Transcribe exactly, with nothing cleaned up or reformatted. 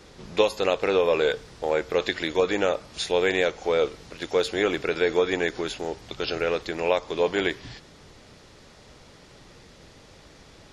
dosta napredovale ovaj, proteklih godina. Slovenija koja, protiv koje smo igrali pre dve godine i koju smo, da kažem, relativno lako dobili,